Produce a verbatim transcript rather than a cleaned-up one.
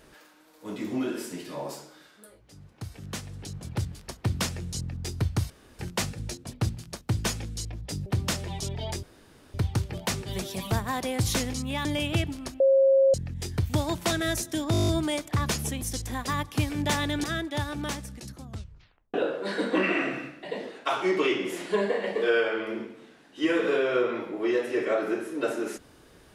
und die Hummel ist nicht raus. Welcher war der schön Jahr Leben? Wovon hast du mit achtzigsten Tag in deinem Mann damals geträumt? Ach übrigens, ähm, hier, ähm, wo wir jetzt hier gerade sitzen, das ist